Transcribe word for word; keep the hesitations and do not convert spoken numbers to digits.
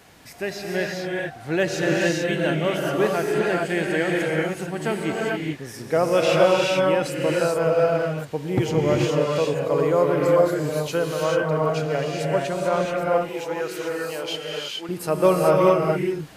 Jesteśmy w lesie Dębina. No, słychać tutaj przejeżdżające, przejeżdżające pociągi. Zgadza się, jest to teren w pobliżu właśnie torów kolejowych, w związku z czym mamy tutaj do czynienia z pociągami. W pobliżu jest również ulica Dolna Wilna.